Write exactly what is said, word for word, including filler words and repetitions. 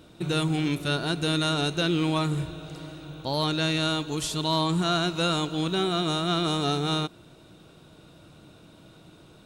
فأدلى دلوه قال يا بشرى هذا غلام